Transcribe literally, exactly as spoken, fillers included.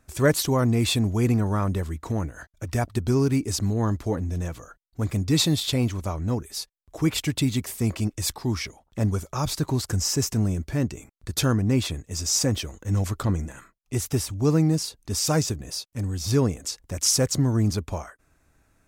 threats to our nation waiting around every corner, adaptability is more important than ever. When conditions change without notice, quick strategic thinking is crucial. And with obstacles consistently impending, determination is essential in overcoming them. It's this willingness, decisiveness, and resilience that sets Marines apart.